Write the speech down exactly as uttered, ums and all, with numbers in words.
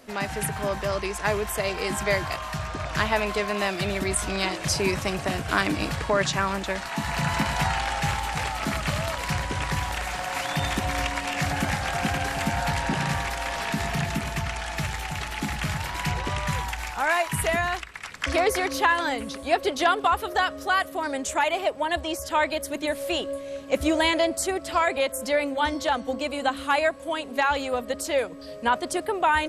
My physical abilities, I would say, is very good. I haven't given them any reason yet to think that I'm a poor challenger. All right, Sarah, here's your challenge. You have to jump off of that platform and try to hit one of these targets with your feet. If you land on two targets during one jump, we'll give you the higher point value of the two, not the two combined.